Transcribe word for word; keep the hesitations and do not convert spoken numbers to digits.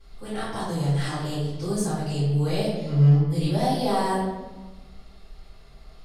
Lakuin apa tuh Yan, hal kayak gitu sama kayak gue, Mhm. nggak dibayar.